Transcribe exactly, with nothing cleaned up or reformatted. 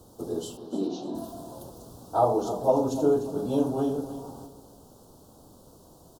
for this position. I was opposed to it to begin with.